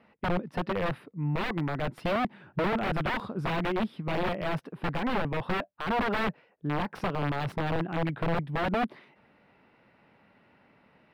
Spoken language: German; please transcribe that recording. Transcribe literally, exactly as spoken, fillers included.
im Z D F-Morgenmagazin. Nun also doch, sage ich, weil ja erst vergangene Woche andere, laxere Maßnahmen angekündigt wurden.